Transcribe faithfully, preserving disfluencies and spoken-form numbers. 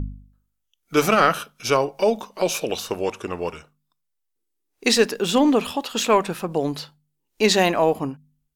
De vraag zou ook als volgt verwoord kunnen worden. Is het zonder God gesloten verbond in zijn ogen